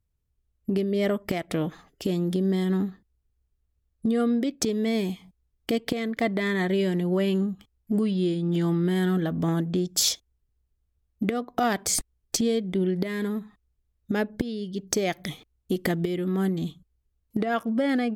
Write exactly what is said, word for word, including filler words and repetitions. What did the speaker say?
gimito keto kenygi meno. Nyom bene timme keken ka dano aryo-ni weng guyeyo nyom meno labongo dic. Dog ot tye dul dano ma pigi tek i kabedo moni. Dok bene